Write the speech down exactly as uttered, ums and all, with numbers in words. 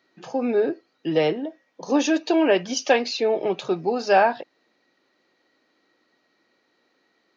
promeut l'aile, rejetant la distinction entre beaux-arts